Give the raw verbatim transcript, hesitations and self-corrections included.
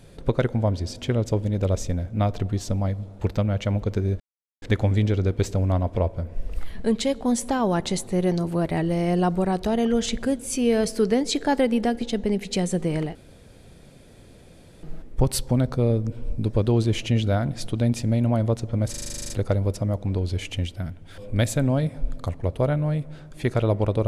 După care, cum v-am zis, ceilalți au venit de la sine. N-a trebuit să mai purtăm noi acea muncă de, de convingere de peste un an aproape. În ce constau aceste renovări ale laboratoarelor și câți studenți și cadre didactice beneficiază de ele? Pot spune că după douăzeci și cinci de ani, studenții mei nu mai învață pe mesele care învățam eu acum douăzeci și cinci de ani. Mese noi, calculatoare noi, fiecare laborator